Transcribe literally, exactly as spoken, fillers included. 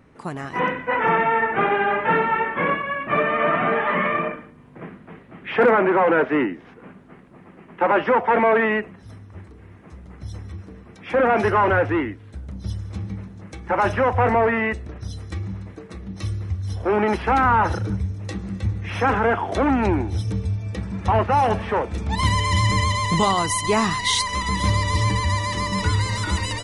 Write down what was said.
کند. شنوندگان عزیز توجه فرمایید. شنوندگان عزیز توجه فرمایید. خونین شهر، شهر خون آزاد شد. بازگشت.